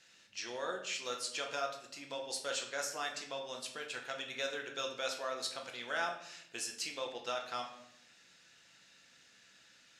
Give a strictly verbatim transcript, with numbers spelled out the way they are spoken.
George, let's jump out to the T-Mobile special guest line. T-Mobile and Sprint are coming together to build the best wireless company around. Visit T Mobile dot com.